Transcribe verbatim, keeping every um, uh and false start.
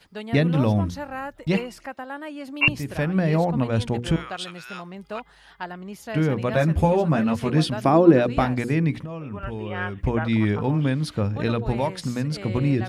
Janteloven. Montserrat ja. Es catalana y es ministra. Det er fandme i orden at være struktør. Dør. Hvordan prøver man at få det som faglærer banket ind i knolden på, på de unge mennesker, eller på voksne mennesker på niogtyve?